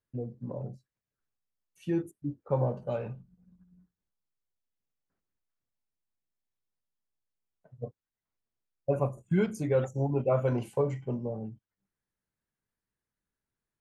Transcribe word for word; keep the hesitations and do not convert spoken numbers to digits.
vierzig Komma drei. Einfach vierziger Zone darf er nicht Vollsprint machen.